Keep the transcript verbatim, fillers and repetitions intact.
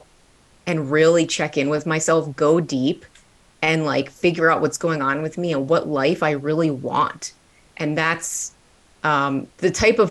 and really check in with myself, go deep, and like figure out what's going on with me and what life I really want. And that's um, the type of